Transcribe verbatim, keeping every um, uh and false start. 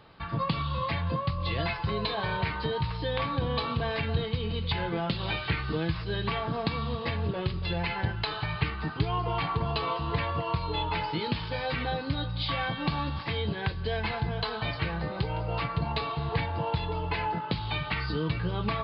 Just enough to turn my nature off for a long, long time. Since I'm not no chance in a dance, so come on.